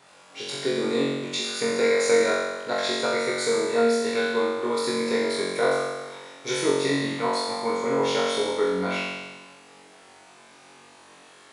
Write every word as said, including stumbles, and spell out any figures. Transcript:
기특 눈이 유치 senza la città réflexion Williams et l'album Lost in Integration quatre. Je fais OK et il lance encore une fois une recherche sur Google Images.